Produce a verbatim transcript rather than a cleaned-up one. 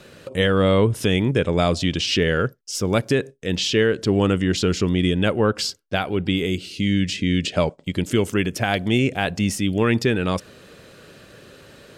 arrow thing that allows you to share. Select it and share it to one of your social media networks. That would be a huge, huge help. You can feel free to tag me at D C Warrington, and I'll